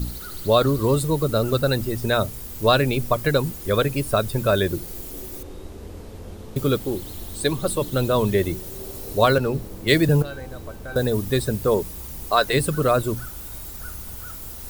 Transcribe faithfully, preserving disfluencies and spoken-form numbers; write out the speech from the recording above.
వారు రోజుకొక దొంగతనం చేసినా వారిని పట్టడం ఎవరికీ సాధ్యం కాలేదు. సైనికులకు సింహస్వప్నంగా ఉండేది. వాళ్లను ఏ విధంగానైనా పట్టాలనే ఉద్దేశంతో ఆ దేశపు రాజు